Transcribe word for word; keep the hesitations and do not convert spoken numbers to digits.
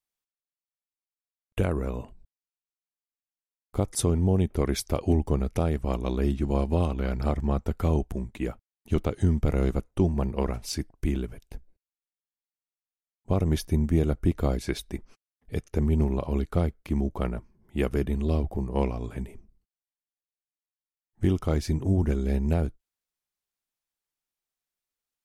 Darrell. Katsoin monitorista ulkona taivaalla leijuvaa vaalean harmaata kaupunkia, jota ympäröivät tumman oranssit pilvet. Varmistin vielä pikaisesti, että minulla oli kaikki mukana, ja vedin laukun olalleni. Vilkaisin uudelleen näyttöön.